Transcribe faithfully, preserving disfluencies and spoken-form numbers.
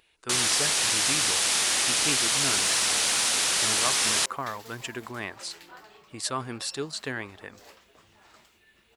Though he said it was evil, he heeded none. And as often as Carl ventured a glance, he saw him still staring at him.